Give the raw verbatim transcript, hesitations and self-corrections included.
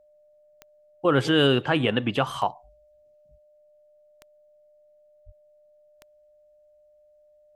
或者是他演的比较好。